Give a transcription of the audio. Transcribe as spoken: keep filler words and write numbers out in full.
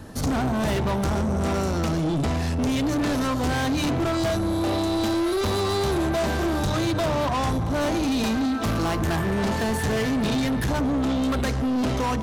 ได้บ่ง่ายมีเรื่องอะไรประลังบ่คุยบ่ออกไผหลายนั้นแต่ใส่มียังคำมาได้ก็